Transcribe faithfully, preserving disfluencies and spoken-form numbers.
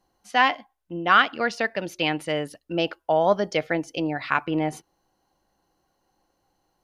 Set, not your circumstances, make all the difference in your happiness.